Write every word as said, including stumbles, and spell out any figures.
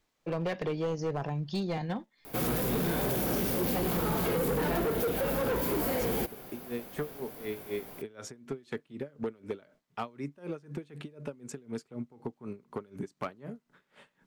Colombia, pero ella es de Barranquilla, ¿no? Y de hecho, eh, eh, el acento de Shakira, bueno, el de la, ahorita el acento de Shakira también se le mezcla un poco con, con el de España,